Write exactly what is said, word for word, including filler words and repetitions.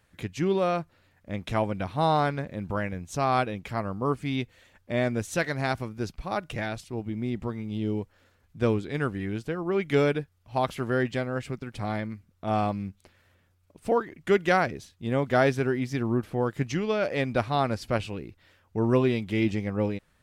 Kajula and Calvin DeHaan and Brandon Saad and Connor Murphy. And the second half of this podcast will be me bringing you those interviews. They're really good. Hawks are very generous with their time. Um, four good guys, you know, guys that are easy to root for. Kajula and DeHaan especially were really engaging and really